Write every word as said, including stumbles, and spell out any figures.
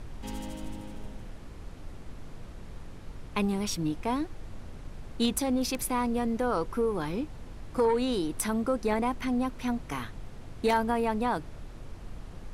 안녕하십니까? 이천이십사 학년도 구월 고이 전국연합학력평가 영어 영역